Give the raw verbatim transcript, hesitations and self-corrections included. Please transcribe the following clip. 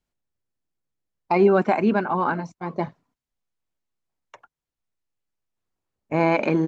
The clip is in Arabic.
ايوه تقريبا، اه انا سمعتها. آه